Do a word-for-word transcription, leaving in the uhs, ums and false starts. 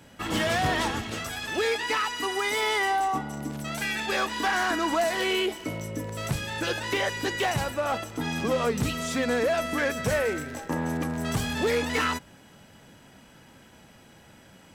Yeah, we got the will. We'll find a way to get together for each and every day. We got